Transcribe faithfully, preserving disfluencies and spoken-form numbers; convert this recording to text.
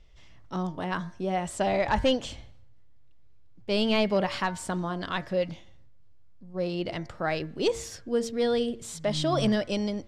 Oh, wow. Yeah. So I think being able to have someone I could read and pray with was really special mm. in a, in